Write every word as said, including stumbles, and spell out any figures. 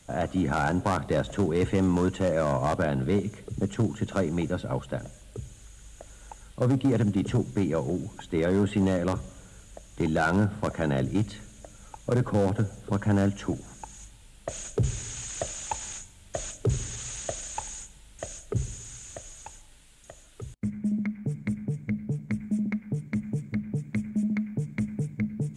at de har anbragt deres to F M-modtagere op ad en væg med to til tre meters afstand. Og vi giver dem de to B og O stereosignaler, det lange fra kanal et og det korte fra kanal to.